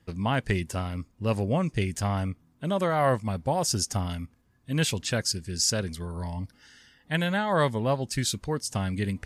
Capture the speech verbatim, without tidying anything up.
of my paid time, level one paid time, another hour of my boss's time, initial checks if his settings were wrong, and an hour of a level two support's time getting